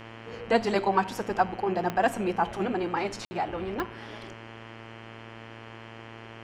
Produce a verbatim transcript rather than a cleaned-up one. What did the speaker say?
ደጅ ላይ ቆማችሁ ስትጠብቁ እንደነበረ ስሜታችሁንም እኔ ማየት ይችላልውኝና